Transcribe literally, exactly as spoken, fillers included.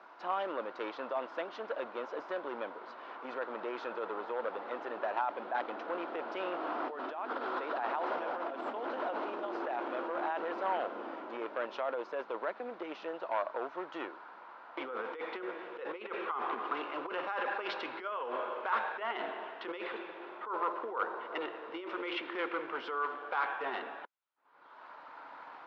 time limitations on sanctions against assembly members. These recommendations are the result of an incident that happened back in twenty fifteen where documents state a House member assaulted a female staff member at his home. D A Franchardo says the recommendations are overdue. You have a victim that made a prompt complaint and would have had a place to go back then to make her report, and the information could have been preserved back then.